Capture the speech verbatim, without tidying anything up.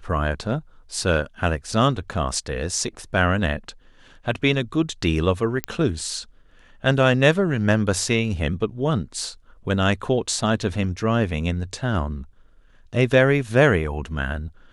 proprietor, Sir Alexander Carstairs, sixth Baronet, had been a good deal of a recluse, and I never remember seeing him but once, when I caught sight of him driving in the town, a very, very old man,